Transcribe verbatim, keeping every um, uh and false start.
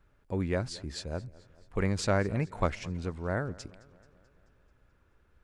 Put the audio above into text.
"Oh yes," he said, putting aside any questions of rarity.